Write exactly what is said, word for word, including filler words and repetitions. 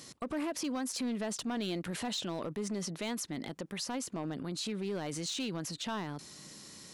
Or perhaps he wants to invest money in professional or business advancement at the precise moment when she realizes she wants a child.